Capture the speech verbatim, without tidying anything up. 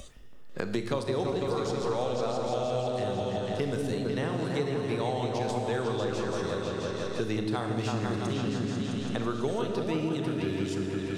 Uh, because the old verses are all about Paul and Timothy. Now we're getting beyond just their relationship to the entire missionary team. And we're going to be introduced